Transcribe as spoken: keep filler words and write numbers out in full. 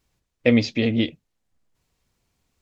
E mi spieghi?